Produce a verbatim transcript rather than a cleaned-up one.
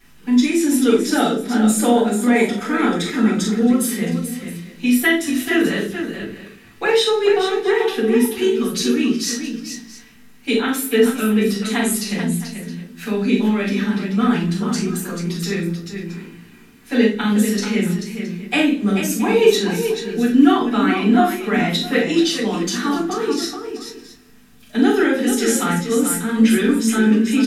When Jesus looked up and saw a great crowd coming towards him, he said to Philip, "Where shall we buy bread for these people to eat?" He asked this only to test him, for he already had in mind what he was going to do. Philip answered him, "Eight months' wages would not buy enough bread for each one to have a bite." Another of his disciples, Andrew, Simon Peter's